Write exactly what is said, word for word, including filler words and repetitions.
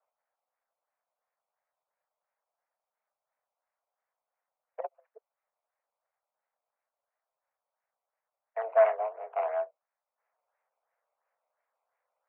Entendo, entendo.